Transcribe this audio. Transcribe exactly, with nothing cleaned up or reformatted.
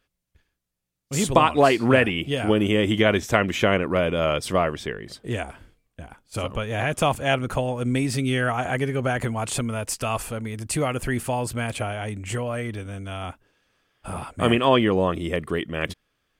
well, spotlight belongs. ready yeah. Yeah. when he he got his time to shine at Red uh, Survivor Series. Yeah. Yeah. So, so, but yeah, hats off Adam Cole. Amazing year. I, I get to go back and watch some of that stuff. I mean, the two out of three falls match I, I enjoyed, and then, uh, oh, man. I mean, all year long he had great matches.